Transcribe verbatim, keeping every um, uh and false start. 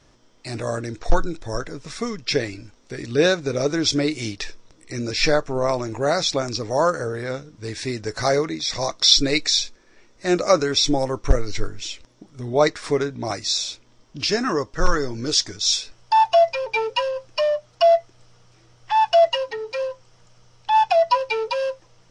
and are an important part of the food chain. They live that others may eat. In the chaparral and grasslands of our area, they feed the coyotes, hawks, snakes, and other smaller predators. The white-footed mice. Genera Periomiscus